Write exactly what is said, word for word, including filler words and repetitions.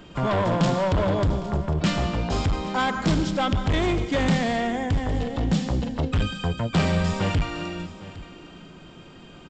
Oh, I couldn't stop thinking.